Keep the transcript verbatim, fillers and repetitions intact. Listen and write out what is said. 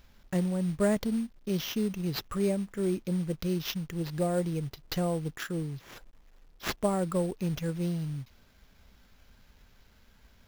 And when Breton issued his peremptory invitation to his guardian to tell the truth, Spargo intervened.